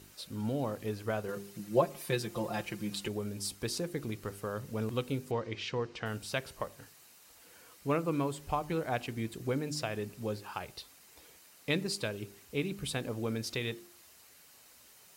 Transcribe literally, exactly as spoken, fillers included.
more is rather what physical attributes do women specifically prefer when looking for a short-term sex partner. One of the most popular attributes women cited was height. In the study, eighty percent of women stated